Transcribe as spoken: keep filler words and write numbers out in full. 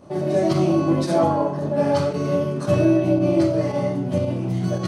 They would talk about it, including you and me.